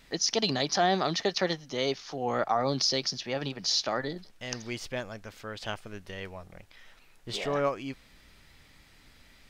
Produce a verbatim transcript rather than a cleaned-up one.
it's getting nighttime. I'm just gonna start it today for our own sake since we haven't even started. And we spent like the first half of the day wandering. Destroy yeah. all evil.